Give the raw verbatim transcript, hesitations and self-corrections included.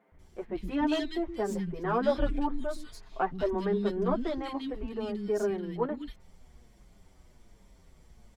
Efectivamente, se han destinado los recursos. Hasta el momento no tenemos peligro de cierre de ninguna